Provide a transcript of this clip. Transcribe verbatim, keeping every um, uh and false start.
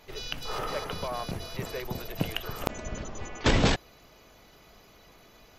Protect the bomb. Disable the diffuser.